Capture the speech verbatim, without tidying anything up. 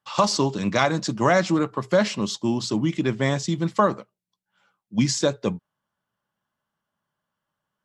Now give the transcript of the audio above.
hustled and got into graduate and professional school so we could advance even further. We set the